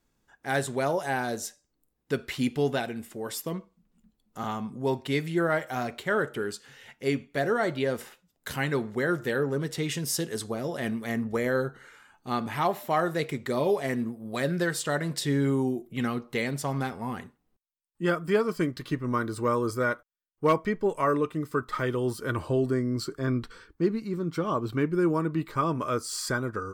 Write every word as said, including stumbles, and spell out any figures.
as well as the people that enforce them, um, will give your uh, characters a better idea of kind of where their limitations sit as well, and and where um, how far they could go, and when they're starting to, you know, dance on that line. Yeah, the other thing to keep in mind as well is that while people are looking for titles and holdings and maybe even jobs, maybe they want to become a senator